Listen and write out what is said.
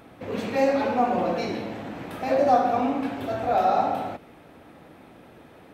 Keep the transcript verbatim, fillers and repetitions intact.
पुष्पे अन्नं भवति एतदर्थं तत्र